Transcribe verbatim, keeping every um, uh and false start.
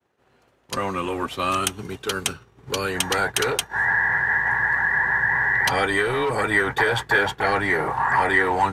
We're on the lower side. Let me turn the volume back up. Audio, audio test, test, audio. Audio one.